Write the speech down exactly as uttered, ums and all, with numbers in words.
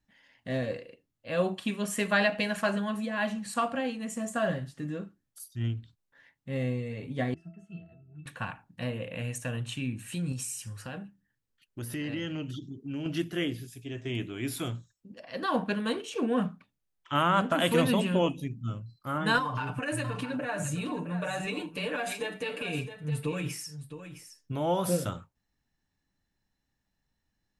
É, é o que você vale a pena fazer uma viagem só pra ir nesse restaurante, entendeu? Sim. É, e aí, só que assim, é muito caro. É, é restaurante finíssimo, sabe? Você iria É, no, de- num de três, se você queria ter ido, isso? é, não, pelo menos de uma. Ah, Nunca tá. É que fui não no são de uma. todos, então. Ah, Não, ah, entendi. por exemplo, aqui no Brasil, no Brasil inteiro, eu acho que deve ter o quê? Uns dois. Com. Nossa!